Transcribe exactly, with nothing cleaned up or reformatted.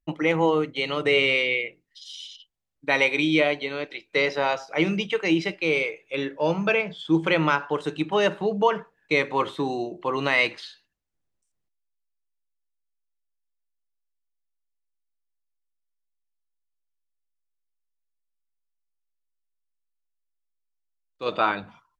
complejo, lleno de, de alegría, lleno de tristezas. Hay un dicho que dice que el hombre sufre más por su equipo de fútbol que por su, por una ex. Total.